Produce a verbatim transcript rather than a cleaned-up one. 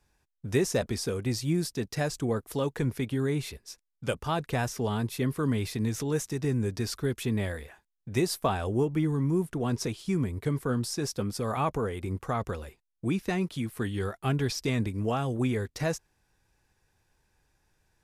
This episode is used to test workflow configurations. The podcast launch information is listed in the description area. This file will be removed once a human confirms systems are operating properly. We thank you for your understanding while we are testing.